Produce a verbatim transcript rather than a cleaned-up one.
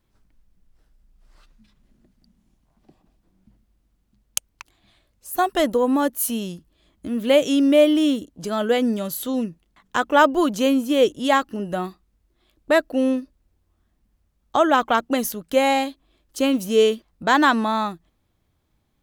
Sampe dromoti mvle imeli jranlue nyosun akloabu jenje iyakundan kpekun oluaklo akpensuke tienvie banama